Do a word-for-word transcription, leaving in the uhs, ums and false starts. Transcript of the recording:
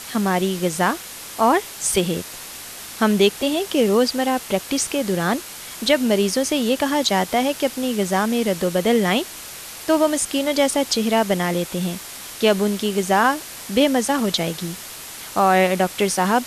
ہماری غذا اور صحت۔ ہم دیکھتے ہیں کہ روزمرہ پریکٹس کے دوران جب مریضوں سے یہ کہا جاتا ہے کہ اپنی غذا میں رد و بدل لائیں تو وہ مسکینوں جیسا چہرہ بنا لیتے ہیں کہ اب ان کی غذا بے مزہ ہو جائے گی، اور ڈاکٹر صاحب